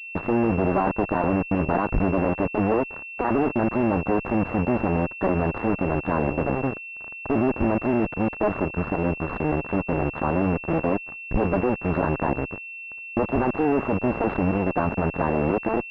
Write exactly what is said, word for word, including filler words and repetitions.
गुरुवार को कैबिनेट में बरात की बदल के सहयोग कैबिनेट मंत्री नवजोत सिंह सिद्धू समेत कई मंत्रियों के मंत्रालय बदले। वित्त मंत्री ने ट्वीट कर सिद्धू समेत दूसरे मंत्रियों के मंत्रालय में किए गए ये बदल की जानकारी दी। मुख्यमंत्री ने सिद्धू से शहरी विकास मंत्रालय लेकर